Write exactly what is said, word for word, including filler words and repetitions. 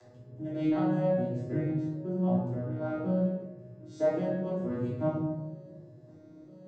Many a happy experience with long-term reliability. Second, look where he comes.